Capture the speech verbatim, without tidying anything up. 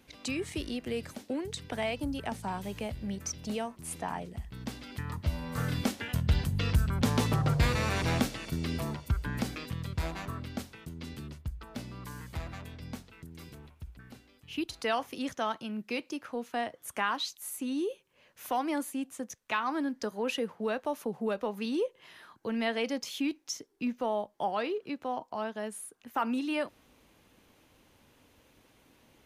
tiefe Einblicke und prägende Erfahrungen mit dir zu teilen. Heute darf ich hier in Göttinghofen zu Gast sein. Vor mir sitzen Carmen und Roger Huber von Huber Wein. Und wir reden heute über euch, über eure Familie.